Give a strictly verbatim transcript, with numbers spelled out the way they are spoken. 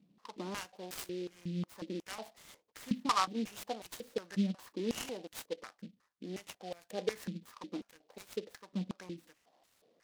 com o Santos, que falavam justamente sobre a psicologia do psicopata. E, tipo, a cabeça do psicopata, o que o psicopata pensa.